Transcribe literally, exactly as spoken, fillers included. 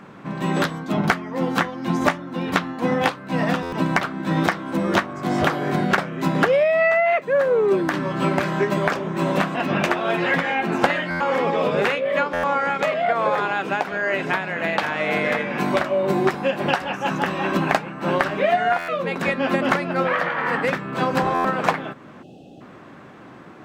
Saturday night. Here I begin to twinkle, to think no more of it.